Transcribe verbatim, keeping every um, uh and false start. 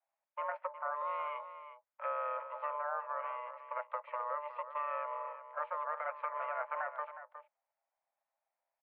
Είμαστε πολύ ε, γενναιόδοροι στην αυτοαξιολόγηση και όσο γρήγορα ξέρουμε για ένα θέμα τόσο